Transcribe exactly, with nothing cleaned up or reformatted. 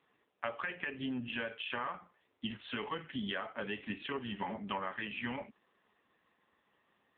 Après Kadinjacha, il se replia avec les survivants dans la région